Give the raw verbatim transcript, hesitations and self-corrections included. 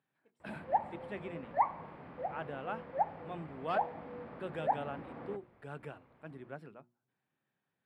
Tipsnya gini nih, adalah membuat kegagalan itu gagal, kan jadi berhasil toh.